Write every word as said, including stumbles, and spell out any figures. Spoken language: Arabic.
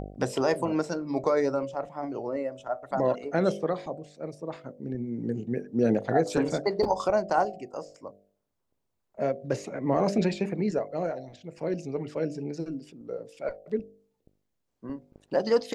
بس الايفون مثلا مقيد، انا مش عارف اعمل اغنيه، مش عارف اعمل ما ايه. انا مش الصراحه بص انا الصراحه من من يعني حاجات بس شايفها المشكله دي مؤخرا اتعالجت اصلا. آه، بس ما انا اصلا شايف- شايفها ميزه اه يعني عشان الفايلز، نظام الفايلز اللي نزل في ال- في ابل. مم. لا دلوقتي